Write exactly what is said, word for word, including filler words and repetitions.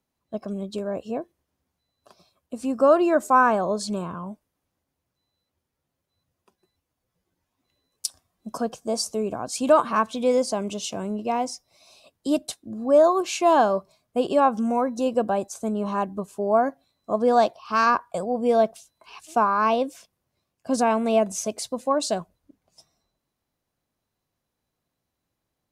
like I'm going to do right here. If you go to your files now, and click this three dots. You don't have to do this, I'm just showing you guys. It will show that you have more gigabytes than you had before. It'll be like half, it will be like five, because I only had six before, so